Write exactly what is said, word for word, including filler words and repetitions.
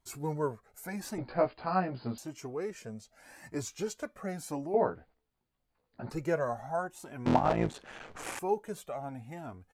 when we're facing tough times and situations is just to praise the Lord and to get our hearts and minds focused on Him